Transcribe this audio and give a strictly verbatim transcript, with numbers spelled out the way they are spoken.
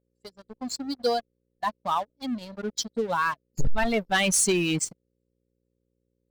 defesa do consumidor, da qual é membro titular. Você vai levar esse, esse